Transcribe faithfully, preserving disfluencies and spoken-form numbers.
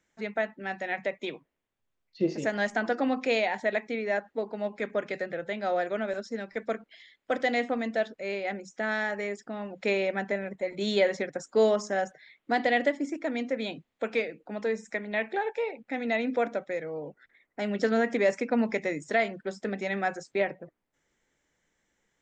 bien para mantenerte activo. Sí, sí. O sea, no es tanto como que hacer la actividad o como que porque te entretenga o algo novedoso, sino que por, por tener, fomentar eh, amistades, como que mantenerte al día de ciertas cosas, mantenerte físicamente bien, porque como tú dices, caminar, claro que caminar importa, pero hay muchas más actividades que como que te distraen, incluso te mantienen más despierto.